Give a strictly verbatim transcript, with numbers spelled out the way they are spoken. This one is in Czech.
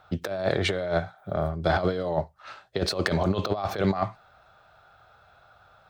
Víte, že Behavio je celkem hodnotová firma.